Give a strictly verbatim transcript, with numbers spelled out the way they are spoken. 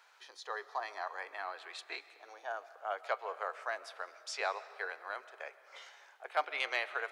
story playing out right now as we speak, and we have a couple of our friends from Seattle here in the room today. A company you may have heard of